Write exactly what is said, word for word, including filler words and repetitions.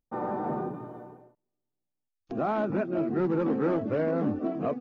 The Vintners Groovy Little Groove there, up